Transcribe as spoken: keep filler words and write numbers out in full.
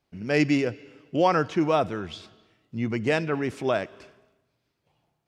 and maybe one or two others, and you begin to reflect,